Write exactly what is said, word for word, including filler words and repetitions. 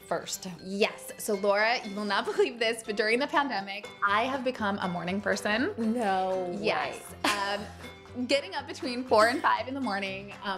first. Yes. So Laura, you will not believe this, but during the pandemic, I have become a morning person. No way. Yes. Um, getting up between four and five in the morning. Um,